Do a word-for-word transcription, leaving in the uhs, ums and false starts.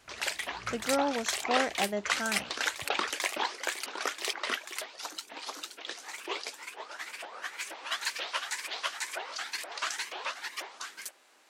The girl was four at the time.